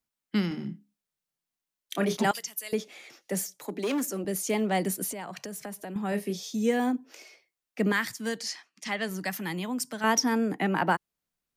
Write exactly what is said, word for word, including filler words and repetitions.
Mhm. Und ich glaube Okay. tatsächlich, das Problem ist so ein bisschen, weil das ist ja auch das, was dann häufig hier gemacht wird, teilweise sogar von Ernährungsberatern, ähm, aber